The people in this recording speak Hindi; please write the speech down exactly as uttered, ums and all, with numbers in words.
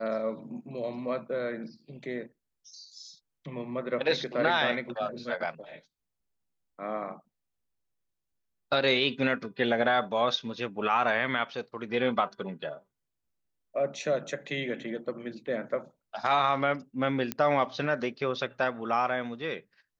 मोहम्मद इनके मोहम्मद रफी के सारे गाने को। हाँ अरे एक मिनट रुके, लग रहा है बॉस मुझे बुला रहे हैं, मैं आपसे थोड़ी देर में बात करूं क्या? अच्छा अच्छा ठीक है ठीक है, तब मिलते हैं तब। हाँ हाँ मैं मैं मिलता हूँ आपसे ना, देखिए हो सकता है बुला रहे हैं मुझे,